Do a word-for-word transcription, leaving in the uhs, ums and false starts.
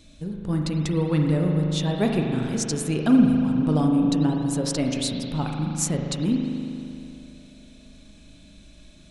Pointing to a window which I recognized as the only one belonging to Mademoiselle Stangerson's apartment, said to me,